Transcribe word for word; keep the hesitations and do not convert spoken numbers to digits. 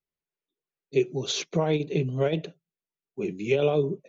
It was sprayed in red with yellow